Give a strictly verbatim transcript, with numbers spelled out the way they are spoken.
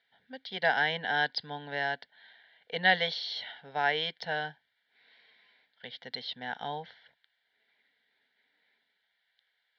Mit jeder Einatmung werd innerlich weiter, richte dich mehr auf.